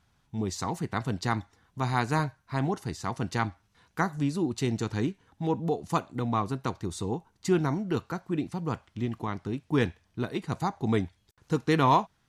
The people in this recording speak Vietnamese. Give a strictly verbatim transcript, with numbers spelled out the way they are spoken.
mười sáu phẩy tám phần trăm và Hà Giang hai mươi mốt phẩy sáu phần trăm. Các ví dụ trên cho thấy một bộ phận đồng bào dân tộc thiểu số chưa nắm được các quy định pháp luật liên quan tới quyền, lợi ích hợp pháp của mình. Thực tế đó,